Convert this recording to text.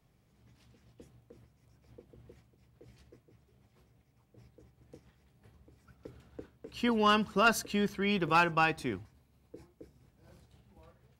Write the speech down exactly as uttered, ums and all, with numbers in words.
Q one plus Q three divided by two.